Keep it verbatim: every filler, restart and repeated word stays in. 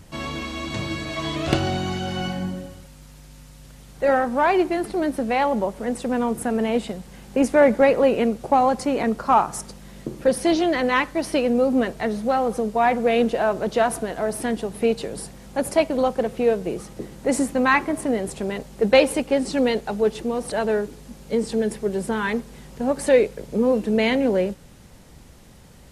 There are a variety of instruments available for instrumental insemination. These vary greatly in quality and cost. Precision and accuracy in movement, as well as a wide range of adjustment, are essential features. Let's take a look at a few of these. This is the Mackinson instrument, the basic instrument of which most other instruments were designed. The hooks are moved manually.